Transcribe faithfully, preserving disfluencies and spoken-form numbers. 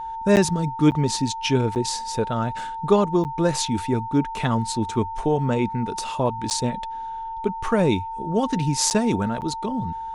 "There's my good Missus Jervis," said I. "God will bless you for your good counsel to a poor maiden that's hard beset. But pray, what did he say when I was gone?"